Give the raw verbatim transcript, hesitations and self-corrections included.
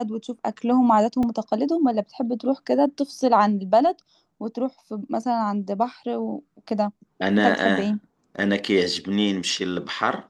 وتشوف أكلهم وعاداتهم وتقاليدهم، ولا بتحب تروح كده تفصل عن البلد وتروح في مثلا عند بحر وكده؟ انت انا بتحب آه، ايه؟ انا كيعجبني نمشي للبحر،